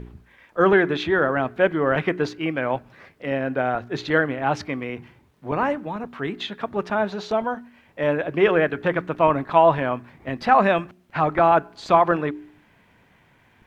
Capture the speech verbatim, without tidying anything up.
Earlier this year, around February, I get this email, and uh, it's Jeremy asking me, would I want to preach a couple of times this summer? And immediately I had to pick up the phone and call him and tell him how God sovereignly